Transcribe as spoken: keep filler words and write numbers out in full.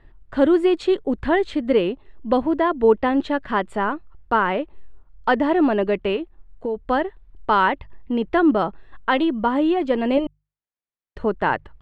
खरुजेची उथळ छिद्रे बहुधा बोटांच्या खाचा, पाय, अधर मनगटे, कोपर, पाठ, नितंब आणि बाह्य जननेंद्रियांमध्ये होतात.